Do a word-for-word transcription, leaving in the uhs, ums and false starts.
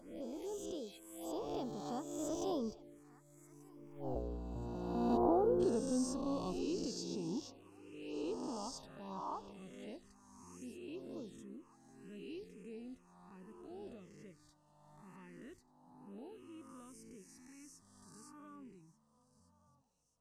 Temperature attained. The principle of heat exchange, heat lost or hot object, is equal to the heat gained by the cold object, provided no heat loss takes place to the surrounding.